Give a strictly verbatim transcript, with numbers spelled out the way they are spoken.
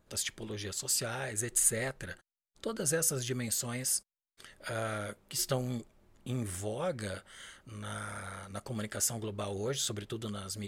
das tipologias sociais, etcétera. Todas essas dimensões uh, que estão em voga na, na comunicação global hoje, sobretudo nas mídias